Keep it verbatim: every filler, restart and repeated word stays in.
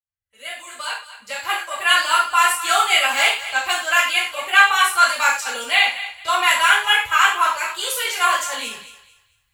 रे बुड़बक, जखन ओकरा लग पास क्यो ने रहै तखन तोरा गेंद ओकरा पास कऽ देबाक छलौ ने। तो मैदान पर ठाढ़ भऽ कऽ की सोचि रहल छलीह?